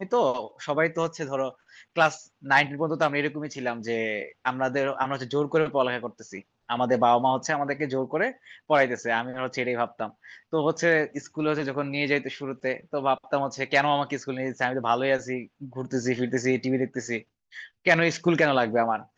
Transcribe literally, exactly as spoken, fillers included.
তো সবাই তো হচ্ছে ধরো ক্লাস নাইন পর্যন্ত তো আমরা এরকমই ছিলাম যে আমাদের আমরা হচ্ছে জোর করে পড়ালেখা করতেছি, আমাদের বাবা মা হচ্ছে আমাদেরকে জোর করে পড়াইতেছে, আমি হচ্ছে এটাই ভাবতাম। তো হচ্ছে স্কুলে হচ্ছে যখন নিয়ে যাইতো শুরুতে, তো ভাবতাম হচ্ছে কেন আমাকে স্কুল নিয়ে যাচ্ছে, আমি তো ভালোই আছি, ঘুরতেছি ফিরতেছি টিভি দেখতেছি, কেন স্কুল কেন লাগবে আমার।